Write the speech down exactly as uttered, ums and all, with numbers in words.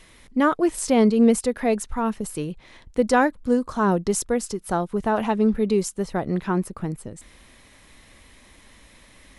Notwithstanding Mister Craig's prophecy, the dark blue cloud dispersed itself without having produced the threatened consequences.